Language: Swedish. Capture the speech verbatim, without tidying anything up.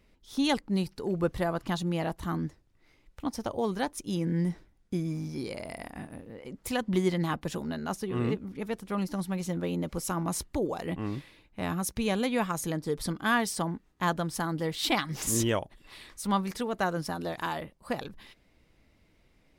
helt nytt, obeprövat, kanske mer att han på något sätt har åldrats in i, till att bli den här personen. Alltså, mm. jag vet att Rolling Stones magasin var inne på samma spår. Mm. Han spelar ju Hustle, en typ som är som Adam Sandler känns. Ja. Så man vill tro att Adam Sandler är själv.